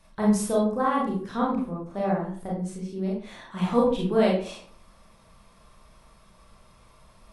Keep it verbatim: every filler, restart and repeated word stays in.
"I'm so glad you've come, poor Clara," said Missus Hewitt. "I hoped you would.